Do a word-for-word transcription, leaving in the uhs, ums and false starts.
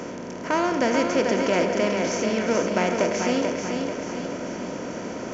How long does it take to get to Dempsey Road by taxi?